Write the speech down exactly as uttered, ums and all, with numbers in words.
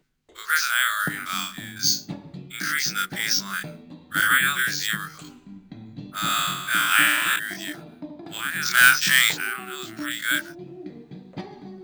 What Chris and I are arguing about is increasing the baseline. Right, right now there's zero. Uh, no, I don't agree with you. Why has math changed? I don't know, it's pretty good.